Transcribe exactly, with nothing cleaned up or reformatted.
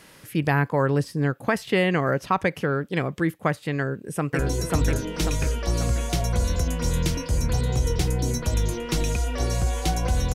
feedback or listener question or a topic or, you know, a brief question or something, something, something.